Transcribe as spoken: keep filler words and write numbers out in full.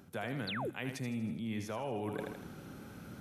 Damon, eighteen years old,